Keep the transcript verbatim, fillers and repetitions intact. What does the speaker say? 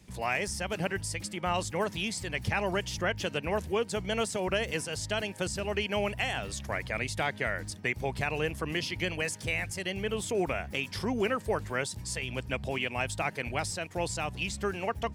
Flies seven hundred sixty miles northeast in a cattle-rich stretch of the Northwoods of Minnesota is a stunning facility known as Tri-County Stockyards. They pull cattle in from Michigan, Wisconsin, and Minnesota. A true winter fortress, same with Napoleon Livestock in west central, southeastern North Dakota.